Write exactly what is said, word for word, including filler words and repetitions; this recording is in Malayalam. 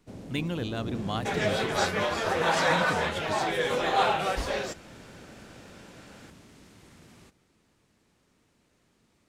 നിങ്ങൾ എല്ലാവരും മാറ്റി